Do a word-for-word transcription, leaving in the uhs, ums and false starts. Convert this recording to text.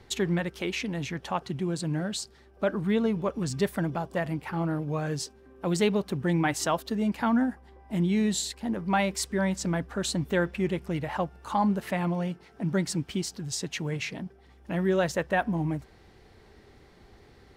administered medication as you're taught to do as a nurse, but really what was different about that encounter was I was able to bring myself to the encounter and use kind of my experience and my person therapeutically to help calm the family and bring some peace to the situation. And I realized at that moment